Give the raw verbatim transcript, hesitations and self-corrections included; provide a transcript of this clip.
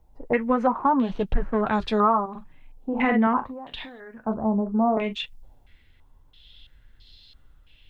It was a harmless epistle after all. He had not yet heard of Anna's marriage.